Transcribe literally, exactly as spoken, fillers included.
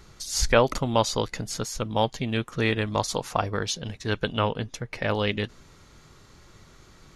Skeletal muscle consists of multinucleated muscle fibers and exhibit no intercalated.